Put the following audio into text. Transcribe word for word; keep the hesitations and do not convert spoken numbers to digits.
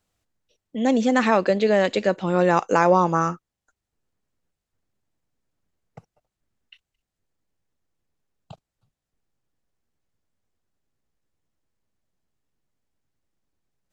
那你现在还有跟这个这个朋友聊来往吗？